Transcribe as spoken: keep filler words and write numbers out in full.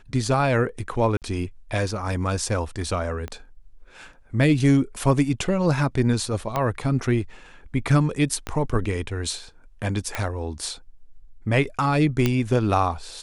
desire equality as I myself desire it. May you, for the eternal happiness of our country, become its propagators and its heralds. May I be the last